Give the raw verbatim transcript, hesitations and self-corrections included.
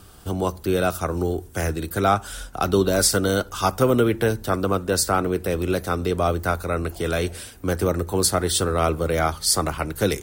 හමුවක් තියලා කරුණු පැහැදිලි කළා. අද උදෑසන හත වන විට ඡන්ද මධ්‍යස්ථාන වෙත ඇවිල්ලා ඡන්දය භාවිතා කරන්න කියලායි මැතිවරණ කොමසාරිස් ජෙනරාල්වරයා සඳහන් කළේ.